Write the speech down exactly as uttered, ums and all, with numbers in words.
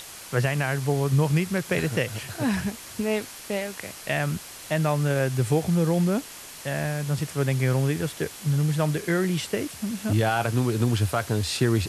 We zijn daar bijvoorbeeld nog niet met P D T. nee, nee oké. Okay. Um, en dan uh, de volgende ronde. Uh, dan zitten we denk ik in ronde drie. Dat is de, noemen ze dan de early stage? Ja, dat noemen, dat noemen ze vaak een Series